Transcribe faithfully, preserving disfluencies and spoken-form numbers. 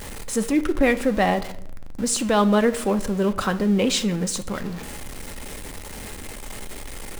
As the three prepared for bed, Mister Bell muttered forth a little condemnation of Mister Thornton.